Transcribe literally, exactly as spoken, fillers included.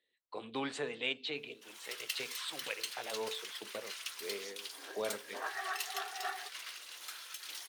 con dulce de leche, que el dulce de leche es súper empalagoso, súper eh, fuerte.